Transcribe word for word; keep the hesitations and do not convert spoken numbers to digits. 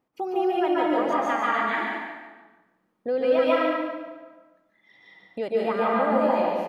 พรุ่งนี้มีวันหยุดราชการนะรู้หรือยังหยุดยาวด้วย